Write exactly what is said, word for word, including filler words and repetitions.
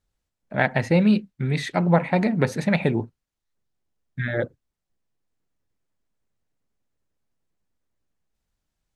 اسامي مش اكبر حاجه، بس اسامي حلوه. آه،